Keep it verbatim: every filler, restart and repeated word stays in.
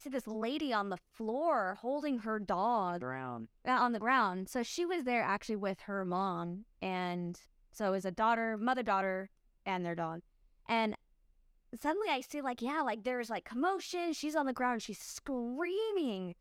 to this lady on the floor holding her dog ground. on the ground. So she was there actually with her mom. And so it was a daughter, mother, daughter, and their dog. And suddenly I see like, yeah, like there's like commotion. She's on the ground. She's screaming.